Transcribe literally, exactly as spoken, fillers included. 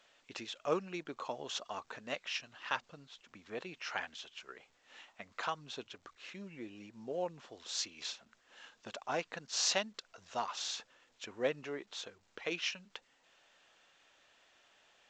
It is only because our connection happens to be very transitory and comes at a peculiarly mournful season that I consent thus to render it so patient